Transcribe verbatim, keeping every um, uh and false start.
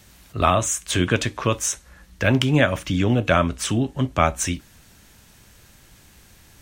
Lars zögerte kurz, dann ging er auf die junge Dame zu und bat sie: